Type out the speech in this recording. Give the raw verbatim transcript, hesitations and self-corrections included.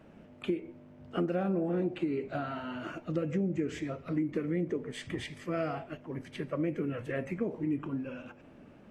che andranno anche a, ad aggiungersi all'intervento che, che si fa con l'efficientamento energetico, quindi con il,